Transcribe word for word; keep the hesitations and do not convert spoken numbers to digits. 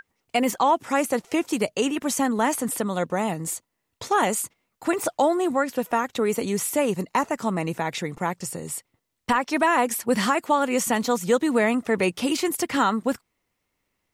And is all priced at fifty to eighty percent less than similar brands. Plus, Quince only works with factories that use safe and ethical manufacturing practices. Pack your bags with high-quality essentials you'll be wearing for vacations to come with